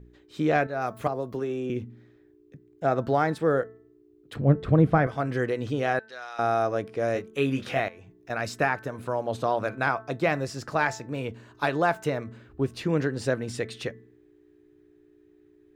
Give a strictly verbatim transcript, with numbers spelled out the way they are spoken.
He had uh, probably uh, the blinds were twenty-five hundred, and he had uh, like uh, eighty K, and I stacked him for almost all of it. Now, again, this is classic me. I left him with two hundred seventy-six chip.